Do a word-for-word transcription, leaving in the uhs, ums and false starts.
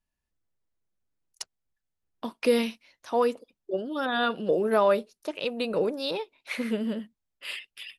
OK, thôi cũng, ơ, muộn rồi, chắc em đi ngủ nhé.